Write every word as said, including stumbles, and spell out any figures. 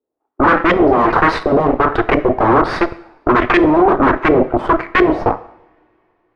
Maintenant, nous allons transformer votre compétence, mais quel monde maintenant pour s'occuper de ça?